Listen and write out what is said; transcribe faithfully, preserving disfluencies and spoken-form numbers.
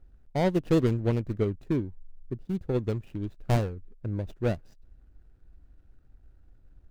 All the children wanted to go too, but he told them she was tired and must rest.